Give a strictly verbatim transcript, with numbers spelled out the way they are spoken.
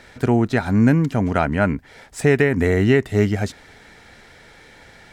들어오지 않는 경우라면 세대 내에 대기하시